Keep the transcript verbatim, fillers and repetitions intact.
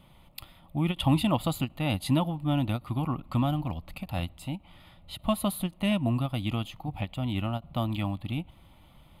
오히려 정신 없었을 때 지나고 보면 내가 그거를 그 많은 걸 어떻게 다 했지 싶었었을 때 뭔가가 이루어지고 발전이 일어났던 경우들이